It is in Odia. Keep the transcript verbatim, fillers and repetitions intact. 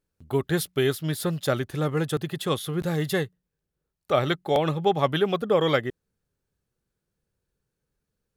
ଗୋଟେ ସ୍ପେସ୍ ମିଶନ ଚାଲିଥିଲା ବେଳେ ଯଦି କିଛି ଅସୁବିଧା ହେଇଯାଏ, ତା'ହେଲେ କ'ଣ ହବ ଭାବିଲେ ମତେ ଡର ଲାଗେ ।